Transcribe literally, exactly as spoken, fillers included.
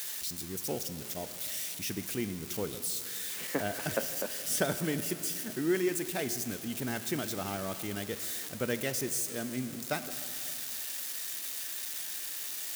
If you're fourth from the top, you should be cleaning the toilets. Uh, so, I mean, it, it really is a case, isn't it, that you can have too much of a hierarchy, and I get, but I guess it's, I mean, that...